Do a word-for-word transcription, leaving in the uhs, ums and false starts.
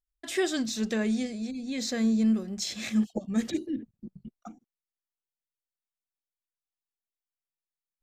确实值得一一一生一轮情，我们就